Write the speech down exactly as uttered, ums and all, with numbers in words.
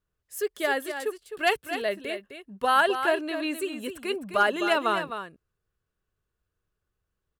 سُہ کیٛازِ چھُ پرٛیتھ لٹہ بال کرنہٕ وز یتھ کٔنۍ بالہِ لیوان؟